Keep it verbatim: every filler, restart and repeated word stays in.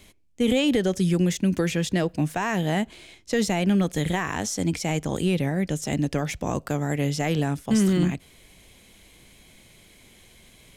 De reden dat de jonge snoeper zo snel kon varen zou zijn omdat de raas, en ik zei het al eerder, dat zijn de dwarsbalken waar de zeilen aan vastgemaakt. Mm-hmm.